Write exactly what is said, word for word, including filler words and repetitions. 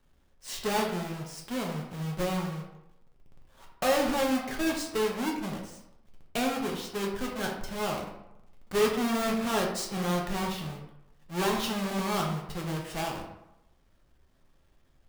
straggling skin and bone. Oh, how he cursed their weakness, anguish they could not tell, breaking their hearts in all passion, lashing them on till they fell.